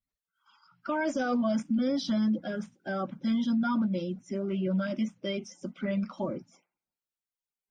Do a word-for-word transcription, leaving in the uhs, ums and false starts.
Garza was mentioned as a potential nominee to the United States Supreme Court.